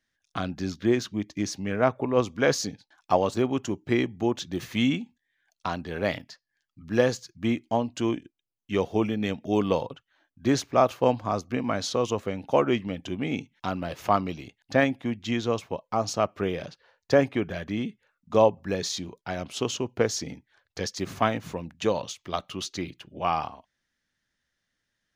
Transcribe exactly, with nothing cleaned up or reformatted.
and disgraced with its miraculous blessings. I was able to pay both the fee and the rent. Blessed be unto your holy name, O Lord. This platform has been my source of encouragement to me and my family. Thank you, Jesus, for answered prayers. Thank you, Daddy. God bless you. I am so-so person testifying from Jos, Plateau State. Wow.